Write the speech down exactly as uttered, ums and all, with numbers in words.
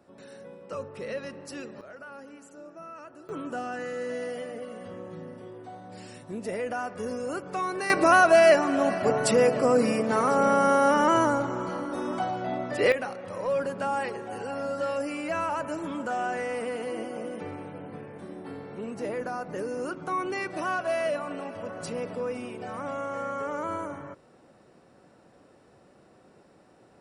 ਧੋਖੇ ਵਿੱਚ ਬੜਾ ਹੀ ਸਵਾਦ ਹੁੰਦਾ ਏ ਜਿਹੜਾ ਦਿਲ ਤੋਂ ਨਿਭਾਵੇ ਉਹਨੂੰ ਪੁੱਛੇ ਕੋਈ ਨਾ ਜਿਹੜਾ ਤੋੜਦਾ ਏ ਦਿਲ ਉਹੀ ਯਾਦ ਹੁੰਦਾ ਏ ਜਿਹੜਾ ਦਿਲ ਤੋਂ ਨਿਭਾਵੇ ਉਹਨੂੰ ਪੁੱਛੇ ਕੋਈ ਨਾ।